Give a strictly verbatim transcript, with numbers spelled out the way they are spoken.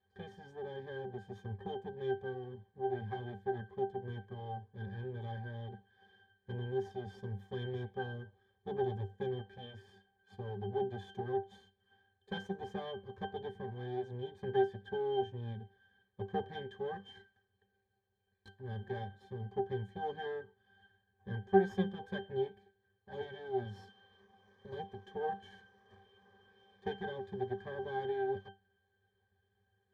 pieces that I had. This is some quilted maple, really highly figured quilted maple, an end that I had. And then this is some flame maple, a little bit of a thinner piece, so the wood distorts. Tested this out a couple different ways. You need some basic tools. You need a propane torch. And I've got some propane fuel here. And pretty simple technique. All you do is light the torch, take it out to the guitar body,